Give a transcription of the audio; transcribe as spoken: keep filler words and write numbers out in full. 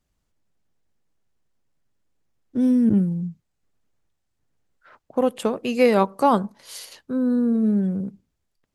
음, 그렇죠. 이게 약간, 음,